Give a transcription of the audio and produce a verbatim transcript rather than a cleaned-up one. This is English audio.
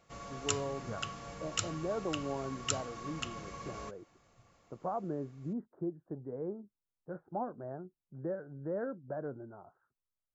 world, yeah. and, and they're the ones that are leading this generation. The problem is these kids today, they're smart, man. They're they're better than us.